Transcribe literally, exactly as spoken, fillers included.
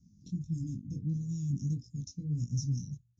component, but rely on other criteria as well.